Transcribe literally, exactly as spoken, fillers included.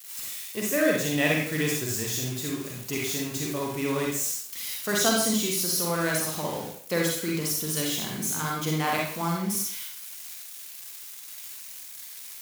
Is there a genetic predisposition to addiction to opioids? For substance use disorder as a whole, there's predispositions, um, genetic ones.